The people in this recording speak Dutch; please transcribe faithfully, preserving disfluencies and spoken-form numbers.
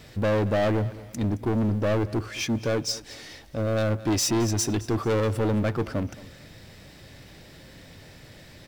Bij dagen, in de komende dagen toch shootouts, uh, P C's, dat ze er toch uh, vol een bak op gaan.